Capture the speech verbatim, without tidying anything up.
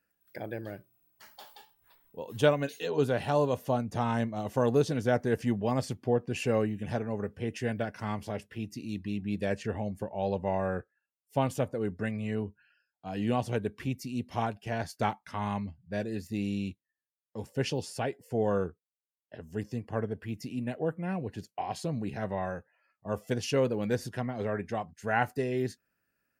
Goddamn right. Well, gentlemen, it was a hell of a fun time. Uh, for our listeners out there, if you want to support the show, you can head on over to patreon.com slash PTEBB. That's your home for all of our fun stuff that we bring you. Uh, you can also head to P T E podcast dot com. That is the official site for everything part of the P T E network now, which is awesome. We have our, our fifth show that when this has come out has already dropped Draft Days.